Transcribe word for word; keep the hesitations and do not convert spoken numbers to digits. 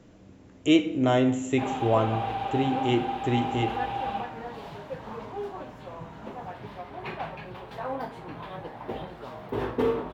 eight nine six one three eight three eight.